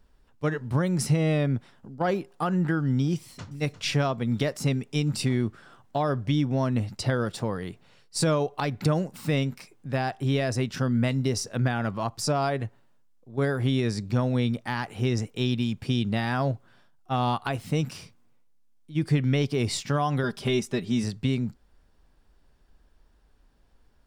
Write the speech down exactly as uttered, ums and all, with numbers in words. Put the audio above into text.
but it brings him right underneath Nick Chubb and gets him into R B one territory. So I don't think that he has a tremendous amount of upside where he is going at his A D P now. Uh, I think you could make a stronger case that he's being